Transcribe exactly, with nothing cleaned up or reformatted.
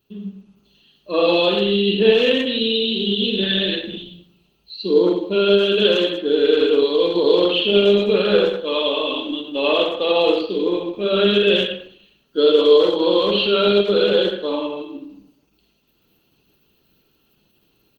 आई है नीलती सुफल करो शब काम दाता सुफल करो शब काम।